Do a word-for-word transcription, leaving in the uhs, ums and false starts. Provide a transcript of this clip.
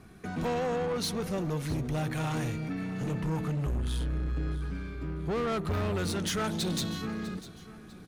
Pose with a lovely black eye and a broken nose, where a girl is attracted